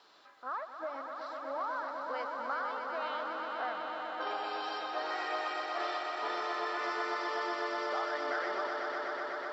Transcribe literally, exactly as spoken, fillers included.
Our friend Swan with My Granny Irma. Starring Mary Wilson.